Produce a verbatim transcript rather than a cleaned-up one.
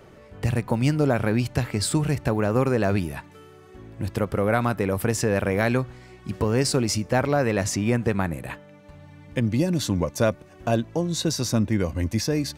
te recomiendo la revista Jesús Restaurador de la Vida. Nuestro programa te lo ofrece de regalo y podés solicitarla de la siguiente manera. Envíanos un WhatsApp al once sesenta y dos veintiséis